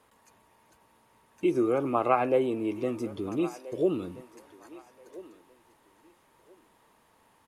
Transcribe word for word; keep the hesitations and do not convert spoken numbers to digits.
Idurar merra ɛlayen yellan di ddunit ɣummen.